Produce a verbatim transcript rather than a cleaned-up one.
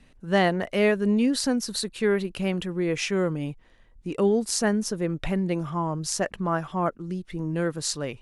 Then, ere the new sense of security came to reassure me, the old sense of impending harm set my heart leaping nervously.